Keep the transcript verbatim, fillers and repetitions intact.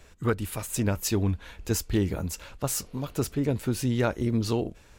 über die Faszination des Pilgerns. Was macht das Pilgern für Sie ja eben so